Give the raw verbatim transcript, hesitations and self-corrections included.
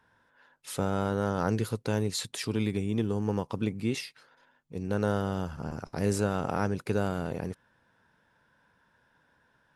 فانا عندي خطة يعني للست شهور اللي جايين اللي هم ما قبل الجيش، ان انا عايز اعمل كده يعني